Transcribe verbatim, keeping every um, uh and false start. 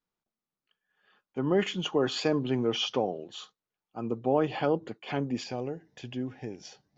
The merchants were assembling their stalls, and the boy helped a candy-seller to do his.